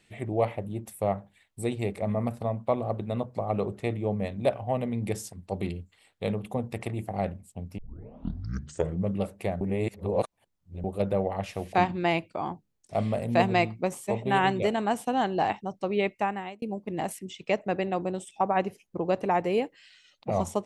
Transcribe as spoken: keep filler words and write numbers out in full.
الواحد يدفع زي هيك. أما مثلا طلعة بدنا نطلع على أوتيل يومين، لا هون بنقسم طبيعي، لأنه بتكون التكاليف عالية، فهمتي؟ يدفع المبلغ كامل وليل وغدا وعشاء وكل. فاهمك اه أما إنه فاهمك. بس احنا الطبيعي لا. عندنا مثلا، لا احنا الطبيعي بتاعنا عادي ممكن نقسم شيكات ما بيننا وبين الصحاب عادي في الخروجات العادية، آه وخاصة